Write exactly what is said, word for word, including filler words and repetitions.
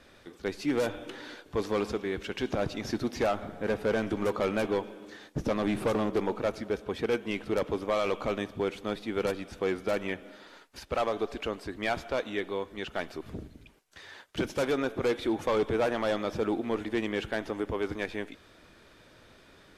Treściwe, pozwolę sobie je przeczytać. Instytucja referendum lokalnego stanowi formę demokracji bezpośredniej, która pozwala lokalnej społeczności wyrazić swoje zdanie w sprawach dotyczących miasta i jego mieszkańców. Przedstawione w projekcie uchwały pytania mają na celu umożliwienie mieszkańcom wypowiedzenia się w